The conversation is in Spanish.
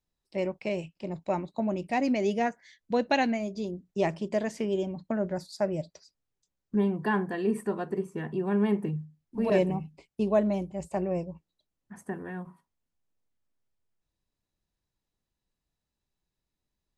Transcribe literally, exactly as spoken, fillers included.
Espero que, que nos podamos comunicar y me digas, voy para Medellín y aquí te recibiremos con los brazos abiertos. Me encanta, listo, Patricia. Igualmente, cuídate. Bueno, igualmente, hasta luego. Hasta luego.